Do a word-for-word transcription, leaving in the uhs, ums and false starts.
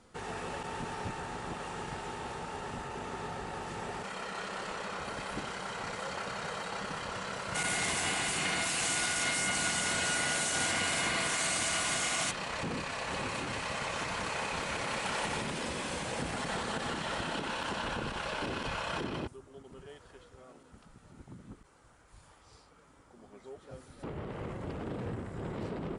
Kom nog eens op.